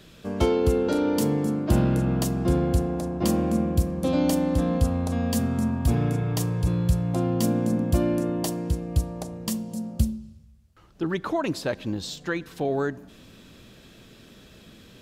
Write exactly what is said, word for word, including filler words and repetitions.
The recording section is straightforward.